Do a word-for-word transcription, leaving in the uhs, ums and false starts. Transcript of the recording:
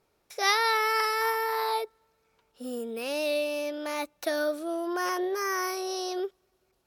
הנה מה טוב ומה נעים,